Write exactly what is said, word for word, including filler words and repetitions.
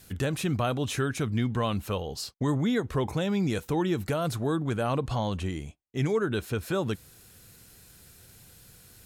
Redemption Bible Church of New Braunfels, where we are proclaiming the authority of God's Word without apology, in order to fulfill the